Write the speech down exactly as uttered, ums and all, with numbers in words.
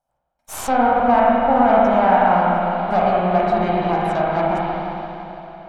So that whole idea of getting regimented hands up, like